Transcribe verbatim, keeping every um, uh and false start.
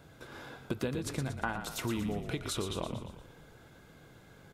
But then it's going to add three more pixels on.